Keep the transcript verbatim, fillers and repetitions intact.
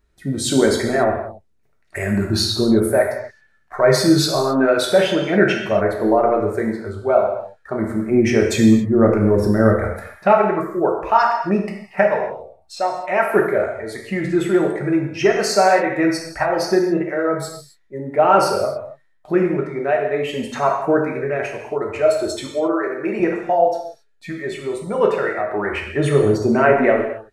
through the Suez Canal. And this is going to affect prices on uh, especially energy products, but a lot of other things as well, coming from Asia to Europe and North America. Topic number four, pot, meat, kettle. South Africa has accused Israel of committing genocide against Palestinian Arabs in Gaza, pleading with the United Nations top court, the International Court of Justice, to order an immediate halt to Israel's military operation. Israel has denied the